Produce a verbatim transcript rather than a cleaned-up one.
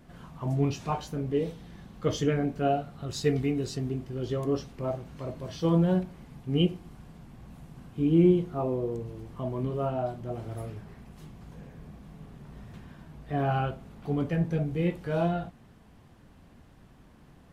amb uns packs també que oscil·len entre els cent vint i els cent vint-i-dos euros per, per persona, nit, i el, el menú de, de la Garòlia. Eh, comentem també que